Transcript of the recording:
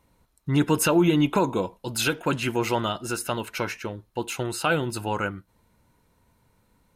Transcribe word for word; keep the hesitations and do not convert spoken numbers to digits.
Nie pocałuję nikogo! — odrzekła dziwożona ze stanowczością, potrząsając worem.